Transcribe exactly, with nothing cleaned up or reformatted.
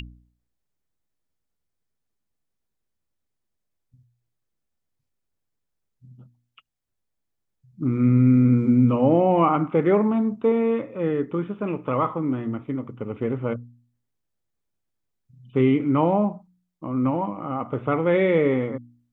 Mm, no, anteriormente, eh, tú dices en los trabajos, me imagino que te refieres a... Sí, no, no, a pesar de